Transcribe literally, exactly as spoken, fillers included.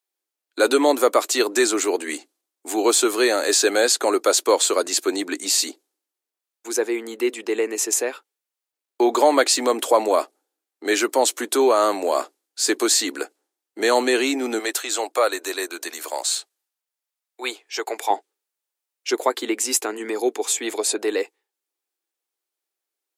La demande va partir dès aujourd'hui. Vous recevrez un S M S quand le passeport sera disponible ici. Vous avez une idée du délai nécessaire? Au grand maximum trois mois. Mais je pense plutôt à un mois. C'est possible. Mais en mairie, nous ne maîtrisons pas les délais de délivrance. Oui, je comprends. Je crois qu'il existe un numéro pour suivre ce délai.